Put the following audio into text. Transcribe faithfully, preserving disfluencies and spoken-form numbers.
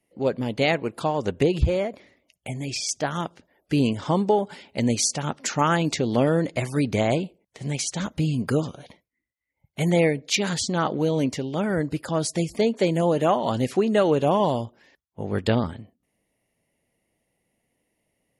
what my dad would call the big head, and they stop being humble and they stop trying to learn every day, then they stop being good. And they're just not willing to learn because they think they know it all. And if we know it all, well, we're done.